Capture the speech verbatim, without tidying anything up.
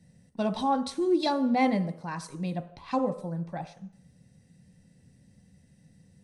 but upon two young men in the class it made a powerful impression.